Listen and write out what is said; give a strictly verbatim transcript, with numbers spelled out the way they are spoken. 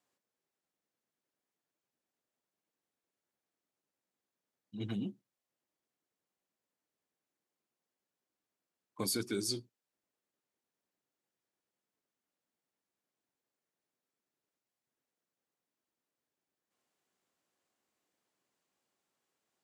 Uhum, com certeza.